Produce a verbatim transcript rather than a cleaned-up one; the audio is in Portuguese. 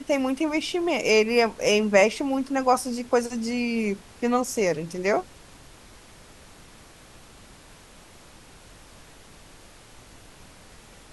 tem muito investimento. Ele é- investe muito em negócio de coisa de financeiro, entendeu?